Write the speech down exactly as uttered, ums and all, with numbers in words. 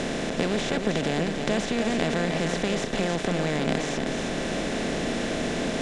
It was Shepard again, dustier than ever, his face pale from weariness.